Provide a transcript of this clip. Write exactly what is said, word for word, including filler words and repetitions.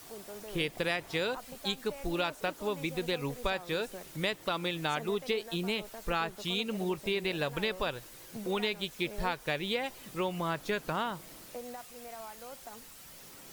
खेतरै च इक पुरातत्वविद दे रूपा च में तमिलनाडु च इ'नें प्राचीन मूर्तियें दे लब्भने पर उ'नें गी किट्ठा करियै रोमांचत आं।